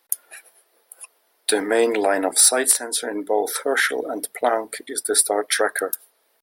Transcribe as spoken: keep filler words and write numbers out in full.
The main line-of-sight sensor in both Herschel and Planck is the star tracker.